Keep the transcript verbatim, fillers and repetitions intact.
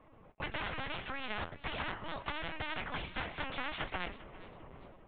With that money freed up, the app will automatically set some cash aside.